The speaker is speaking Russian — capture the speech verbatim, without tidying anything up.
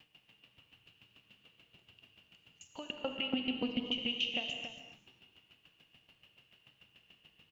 Сколько времени будет через час?